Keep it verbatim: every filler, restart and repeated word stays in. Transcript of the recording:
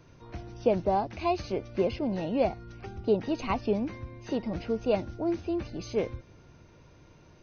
选择开始结束年月，点击查询，系统出现温馨提示。